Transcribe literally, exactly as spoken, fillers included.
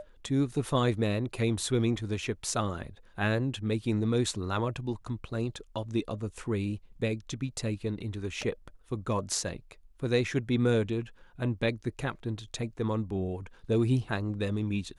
Two of the five men came swimming to the ship's side, and, making the most lamentable complaint of the other three, begged to be taken into the ship, for God's sake, for they should be murdered, and begged the captain to take them on board, though he hanged them immediately.